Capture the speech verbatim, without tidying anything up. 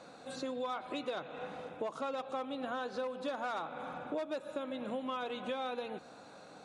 نفس واحدة وخلق منها زوجها وبث منهما رجالا